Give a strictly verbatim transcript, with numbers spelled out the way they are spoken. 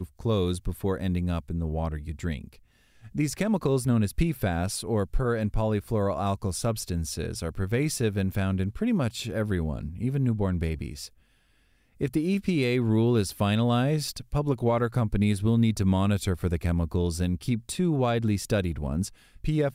of clothes before ending up in the water you drink. These chemicals, known as P FAS, or per- and polyfluoroalkyl substances, are pervasive and found in pretty much everyone, even newborn babies. If the E P A rule is finalized, public water companies will need to monitor for the chemicals and keep two widely studied ones, P F